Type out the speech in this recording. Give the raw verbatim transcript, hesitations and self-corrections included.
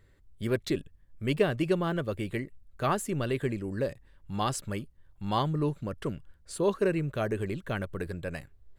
இவற்றில் மிக அதிகமான வகைகள் காசி மலைகளில் உள்ள மாஸ்மை, மாம்லூஹ் மற்றும் சோஹ்ரரிம் காடுகளில் காணப்படுகின்றன.